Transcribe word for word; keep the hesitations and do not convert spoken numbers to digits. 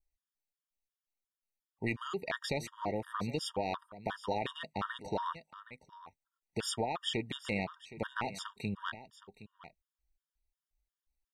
Remove excess water from the swab by sliding it on the cloth. The swab should be damp but not soaking wet.